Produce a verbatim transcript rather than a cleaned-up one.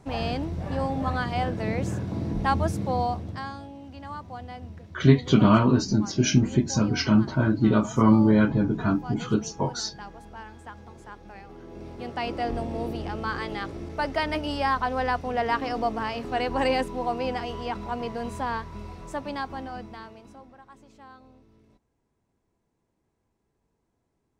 Yung mga elders. Tapos po, ang ginawa po, nag Click to Dial ist inzwischen fixer Bestandteil jeder Firmware der bekannten Fritzbox. Tapos parang saktong-sakto yung, yung title ng movie, Ama Anak. Pagka nag-iiyakan, wala pong lalaki o babae, pare-parehas po kami, naiiyak kami dun sa, sa pinapanood namin. Sobra kasi siyang